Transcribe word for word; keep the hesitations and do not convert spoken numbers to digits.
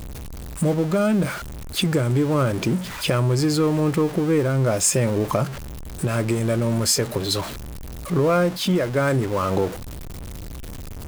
Mu Buganda kigambibwa nti kya muzizo omuntu okubeera ng'asenguka n'agenda n'omusekuzo. Lwaki yagaanibwanga